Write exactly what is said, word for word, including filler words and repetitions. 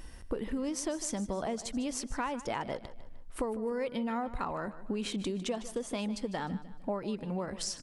But who is so simple as to be surprised at it? For were it in our power, we should do just the same to them, or even worse.